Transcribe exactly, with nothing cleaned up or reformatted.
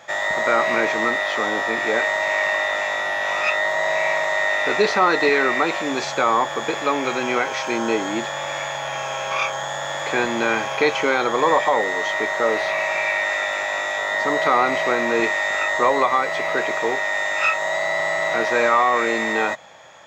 about measurements or anything yet. But this idea of making the staff a bit longer than you actually need can uh, get you out of a lot of holes, because sometimes when the roller heights are critical, as they are in uh,